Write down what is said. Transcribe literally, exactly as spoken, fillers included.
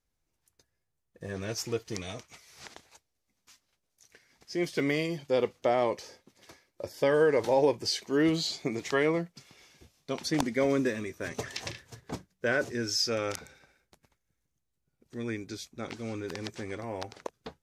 And that's lifting up. Seems to me that about a third of all of the screws in the trailer don't seem to go into anything. That is uh, really just not going into anything at all.